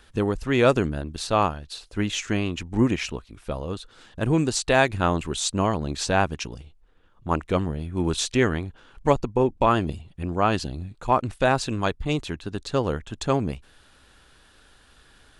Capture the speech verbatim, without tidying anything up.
There were three other men besides, three strange, brutish-looking fellows, at whom the staghounds were snarling savagely. Montgomery, who was steering, brought the boat by me, and rising, caught and fastened my painter to the tiller to tow me.